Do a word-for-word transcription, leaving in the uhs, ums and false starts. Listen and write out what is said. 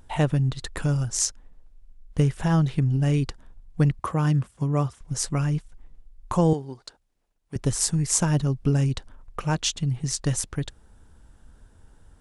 heaven did curse. They found him laid, when crime for wrath was rife, cold, with the suicidal blade clutched in his desperate